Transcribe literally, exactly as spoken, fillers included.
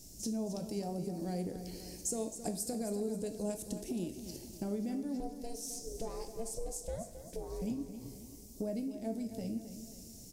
to know about the elegant rider. So I've still got a little bit left to paint. Now remember what this, this mister drawing, wetting everything.